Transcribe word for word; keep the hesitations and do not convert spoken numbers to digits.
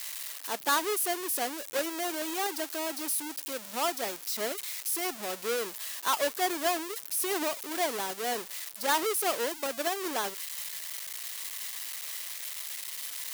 आ ताहि संग संग ओइमे रोइया जकाँ जे सूत के भऽ जाइत छै से भऽ गेल आ ओकर रंग सेहो उड़े लागल, जाहि सँ ओ बदरंग लागल।